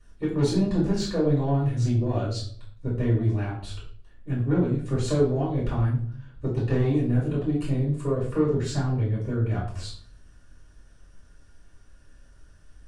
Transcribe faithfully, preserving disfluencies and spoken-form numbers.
It was into this going on as he was that they relapsed, and really for so long a time that the day inevitably came for a further sounding of their depths.